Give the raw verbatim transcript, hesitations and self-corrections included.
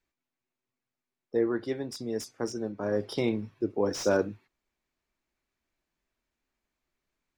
"They were given to me as present by a king," the boy said.